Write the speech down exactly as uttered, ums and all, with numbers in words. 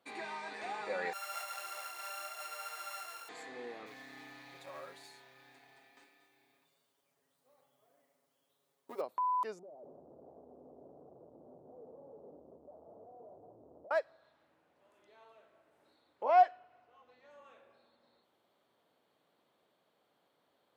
Various um, guitars. Who the f is that? What? What?